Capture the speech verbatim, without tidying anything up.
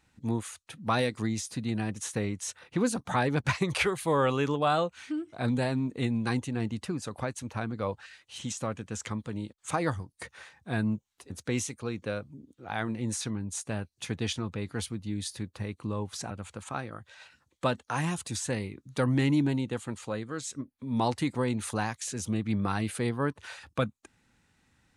moved via Greece to the United States. He was a private banker for a little while. Mm-hmm. And then in nineteen ninety-two, so quite some time ago, he started this company, Firehook. And it's basically the iron instruments that traditional bakers would use to take loaves out of the fire. But I have to say, there are many, many different flavors. Multigrain flax is maybe my favorite, but